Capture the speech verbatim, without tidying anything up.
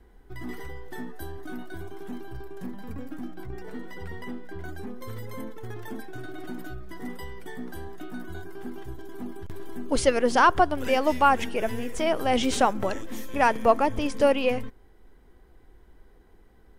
U severozapadnom dijelu Bačke ravnice leži Sombor, grad bogate istorije,